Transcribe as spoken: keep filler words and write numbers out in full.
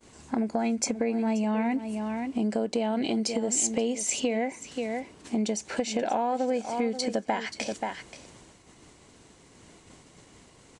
I'm going to bring my yarn and go down into the space here and just push it all the way through to the back.